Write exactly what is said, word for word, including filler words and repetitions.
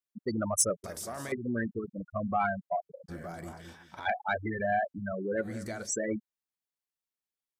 thinking to myself, like, Sergeant Major of the Marine Corps is going to come by and talk to everybody. I, I hear that, you know, whatever he's got to say,